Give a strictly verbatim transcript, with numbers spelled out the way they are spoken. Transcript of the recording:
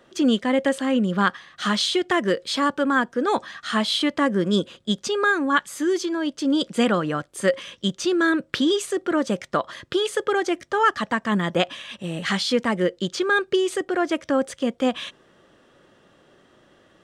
地に行かれた際にはハッシュタグシャープマークのハッシュタグにいちまんは数字のいちにゼロよっついちまんピースプロジェクト、ピースプロジェクトはカタカナで、えー、ハッシュタグいちまんピースプロジェクトをつけて